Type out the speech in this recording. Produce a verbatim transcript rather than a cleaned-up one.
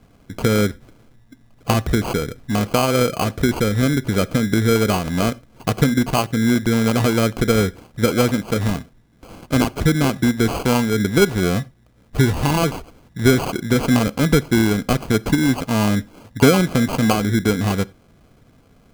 because I appreciate it. My daughter, I appreciate him because I couldn't be here without him, right? I couldn't be talking to you, doing what I like today, because it wasn't for him. And I could not be this strong individual who has this, this amount of empathy and expertise on learning from somebody who didn't have it